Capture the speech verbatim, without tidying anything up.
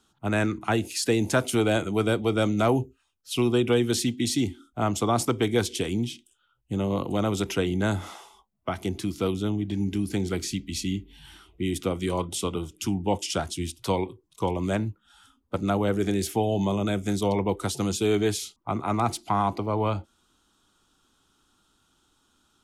And then I stay in touch with them, with them, with them now through their driver C P C. Um, so that's the biggest change. You know, when I was a trainer back in two thousand, we didn't do things like C P C. We used to have the odd sort of toolbox chats, we used to call, call them then. But now everything is formal and everything's all about customer service. And, and that's part of our